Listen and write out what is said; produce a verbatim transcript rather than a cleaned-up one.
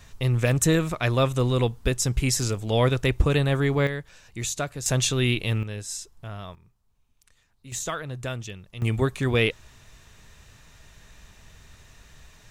inventive. I love the little bits and pieces of lore that they put in everywhere. You're stuck essentially in this... Um, you start in a dungeon, and you work your way...